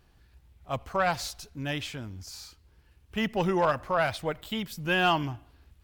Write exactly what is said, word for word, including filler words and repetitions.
oppressed nations, people who are oppressed, what keeps them